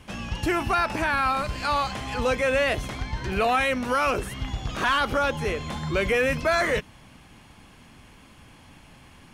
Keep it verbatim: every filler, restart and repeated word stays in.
Two five pound. Oh, look at this. Loin roast. High protein. Look at this burger.